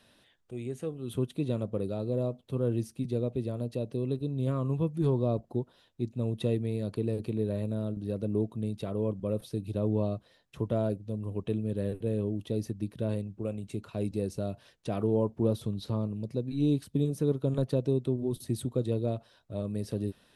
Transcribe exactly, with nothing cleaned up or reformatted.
तो ये सब सोच के जाना पड़ेगा अगर आप थोड़ा रिस्की जगह पे जाना चाहते हो, लेकिन यहाँ अनुभव भी होगा आपको। इतना ऊंचाई में अकेले अकेले रहना, ज्यादा लोग नहीं, चारों ओर बर्फ से घिरा हुआ छोटा एकदम होटल में रह रहे हो, ऊंचाई से दिख रहा है पूरा नीचे खाई जैसा, चारों ओर पूरा सुनसान। मतलब ये एक्सपीरियंस अगर करना चाहते हो तो वो सिसु का जगह अ, मैं सजेस्ट